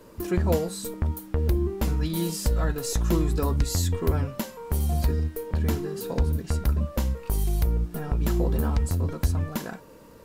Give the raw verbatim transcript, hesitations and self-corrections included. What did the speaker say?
three holes. And these are the screws that will be screwing into three of these holes basically. And I'll be holding on so it looks something like that.